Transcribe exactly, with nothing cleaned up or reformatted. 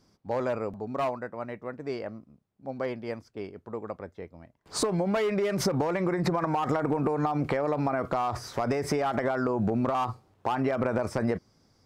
Bowler Bumrah ఉండటం అనేటువంటిది ముంబై ఇండియన్స్కి ఎప్పుడు కూడా ప్రత్యేకమే. సో ముంబై ఇండియన్స్ బౌలింగ్ గురించి మనం మాట్లాడుకుంటూ ఉన్నాం. కేవలం మన యొక్క స్వదేశీ ఆటగాళ్ళు బుమ్రా, పాండ్యా బ్రదర్స్ అని చెప్పి